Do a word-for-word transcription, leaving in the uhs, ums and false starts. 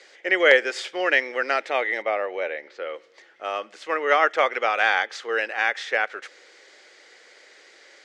Anyway, this morning we're not talking about our wedding. So um, this morning we are talking about Acts. We're in Acts chapter